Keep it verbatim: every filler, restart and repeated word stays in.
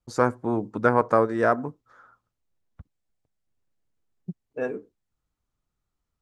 serve pro, pro derrotar o diabo. Sério?